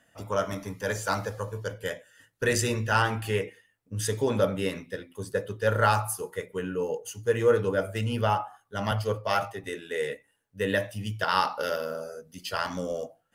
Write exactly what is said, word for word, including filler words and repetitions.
particolarmente interessante proprio perché presenta anche un secondo ambiente, il cosiddetto terrazzo, che è quello superiore dove avveniva la maggior parte delle, delle attività, eh, diciamo,